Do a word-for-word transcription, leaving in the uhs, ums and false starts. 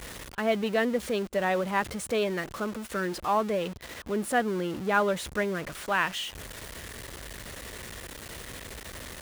I had begun to think that I would have to stay in that clump of ferns all day, when suddenly Yowler sprang like a flash.